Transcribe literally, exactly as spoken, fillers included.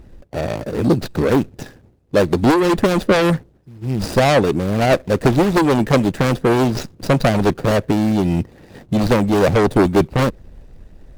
Uh, it looks great. Like the Blu-ray transfer, mm-hmm. solid, man. I, because like, usually when it comes to transfers, sometimes they're crappy and you just don't get a hold to a good print.